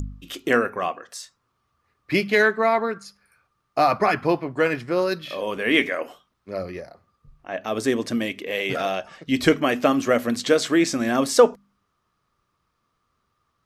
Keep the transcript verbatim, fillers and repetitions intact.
Eric Roberts. Peak Eric Roberts? Uh, probably Pope of Greenwich Village. Oh, there you go. Oh, yeah. I, I was able to make a uh, You Took My Thumbs reference just recently, and I was so